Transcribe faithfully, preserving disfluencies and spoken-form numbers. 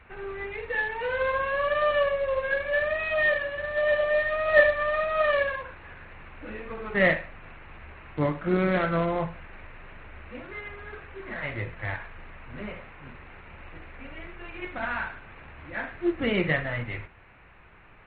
ということで、僕、あの、つけ麺好きじゃないですか。ね。つけ麺といえば、安兵衛じゃないですか。